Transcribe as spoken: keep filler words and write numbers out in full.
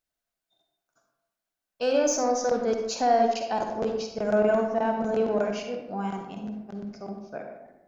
It is also the church at which the royal family worshipped when in Vancouver.